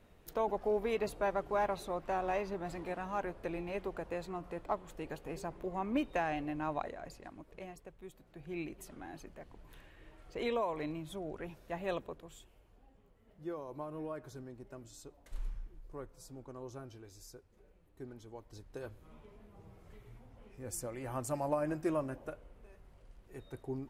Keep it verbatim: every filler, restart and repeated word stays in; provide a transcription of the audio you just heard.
Toukokuun viides päivä, kun R S O täällä ensimmäisen kerran harjoitteli, niin etukäteen sanottiin, että akustiikasta ei saa puhua mitään ennen avajaisia, mutta eihän sitä pystytty hillitsemään sitä, kun se ilo oli niin suuri ja helpotus. Joo, mä oon ollut aikaisemminkin tämmöisessä projektissa mukana Los Angelesissa kymmenisen vuotta sitten ja, ja se oli ihan samanlainen tilanne, että, että kun